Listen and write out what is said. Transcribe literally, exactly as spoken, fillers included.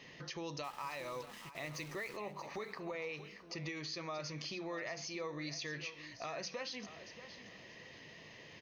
tool dot i o, and it's a great little quick way to do some uh, some keyword S E O research, uh, especially